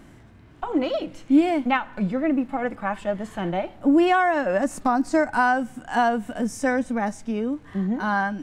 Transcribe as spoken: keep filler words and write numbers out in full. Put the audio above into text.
Oh, neat. Yeah. Now, you're going to be part of the craft show this Sunday. We are a, a sponsor of, of uh, S I R S Rescue. Mm-hmm. um,